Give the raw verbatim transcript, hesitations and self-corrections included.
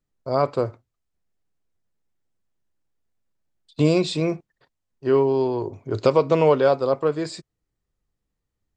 Ah, tá. Sim, sim. Eu, eu tava dando uma olhada lá pra ver se